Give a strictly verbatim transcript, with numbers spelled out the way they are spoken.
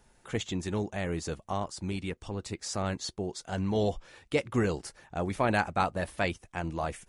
Christians in all areas of arts, media, politics, science, sports and more get grilled. Uh, we find out about their faith and life